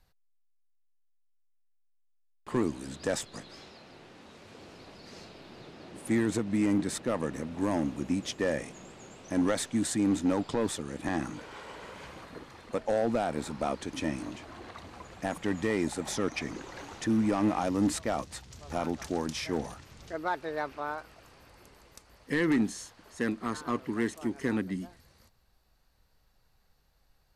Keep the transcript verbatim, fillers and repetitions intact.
Crew is desperate. Fears of being discovered have grown with each day, and rescue seems no closer at hand. But all that is about to change. After days of searching, two young island scouts paddle towards shore. Evans sent us out to rescue Kennedy.